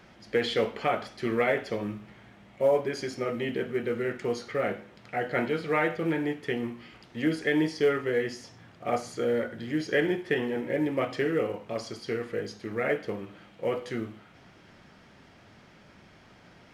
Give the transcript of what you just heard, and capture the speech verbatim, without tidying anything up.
special part to write on. All this is not needed with the Virtual Scribe. I can just write on anything, use any surface as uh, use anything and any material as a surface to write on, or to